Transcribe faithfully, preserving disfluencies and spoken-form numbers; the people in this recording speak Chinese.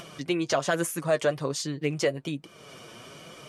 指定你脚下这四块砖头是临检的地点。